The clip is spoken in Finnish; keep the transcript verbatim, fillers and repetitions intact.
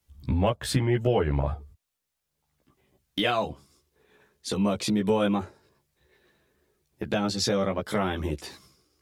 Maksimivoima. Jau, se on maksimivoima. Ja tää on se seuraava crime hit.